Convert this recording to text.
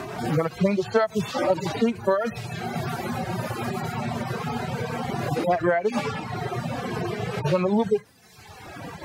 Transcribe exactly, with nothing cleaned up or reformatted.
I'm going to clean the surface of the seat first. Get that ready. I'm going to lubricate